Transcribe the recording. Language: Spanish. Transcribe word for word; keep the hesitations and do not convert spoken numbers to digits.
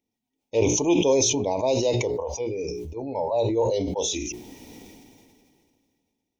El fruto es una baya que procede de un ovario en posición.